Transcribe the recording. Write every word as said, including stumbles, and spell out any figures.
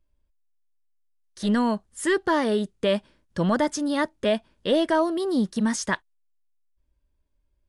昨日スーパーへ行って友達に会って映画を見に行きました。